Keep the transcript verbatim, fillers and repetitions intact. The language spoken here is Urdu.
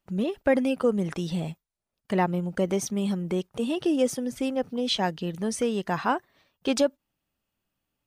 میں پڑھنے کو ملتی ہے۔ کلام مقدس میں ہم دیکھتے ہیں کہ یسوع مسیح نے اپنے شاگردوں سے یہ کہا کہ جب